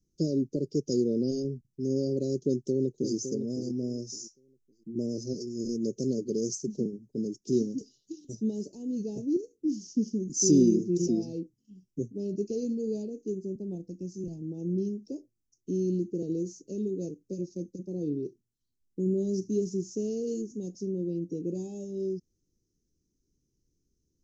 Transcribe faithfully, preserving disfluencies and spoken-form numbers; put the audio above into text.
tal Parque Tayrona no habrá de pronto un ecosistema más, más eh, no tan agreste con, con el clima. ¿Más amigable? sí, sí, sí, sí, lo hay. Bueno, que hay un lugar aquí en Santa Marta que se llama Minca y literal es el lugar perfecto para vivir. Unos dieciséis, máximo veinte grados.